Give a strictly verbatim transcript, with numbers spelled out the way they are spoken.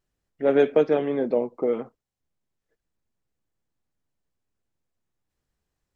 Je l'avais pas terminé, donc euh,